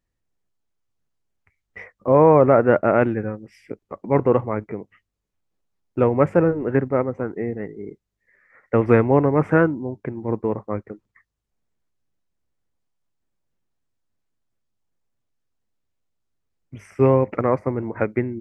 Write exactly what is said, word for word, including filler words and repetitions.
اه لا ده اقل ده بس. برضه اروح مع الجمل. لو مثلا غير بقى مثلا ايه يعني، لو زي مانا مثلا ممكن برضه اروح مع الجمل. بالظبط، انا اصلا من محبين